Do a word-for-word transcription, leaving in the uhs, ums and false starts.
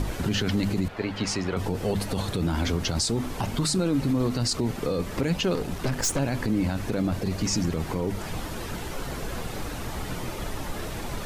prišlo už niekedy tritisíc rokov od tohto nášho času. A tu smerujem tú moju otázku, prečo tak stará kniha, ktorá má tritisíc rokov,